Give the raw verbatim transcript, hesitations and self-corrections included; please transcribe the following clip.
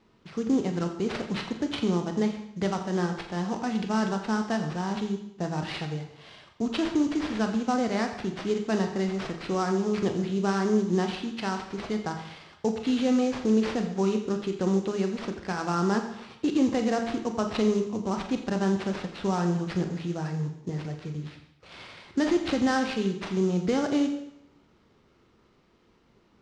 východní Evropy se uskutečnilo ve dnech devatenáctého až dvacátého druhého září ve Varšavě. Účastníci se zabývali reakcí církve na krizi sexuálního zneužívání v naší části světa, obtížemi, s nimi se v boji proti tomuto jevu setkáváme, i integrací opatření v oblasti prevence sexuálního zneužívání nezletilých. Mezi přednášejícími byl i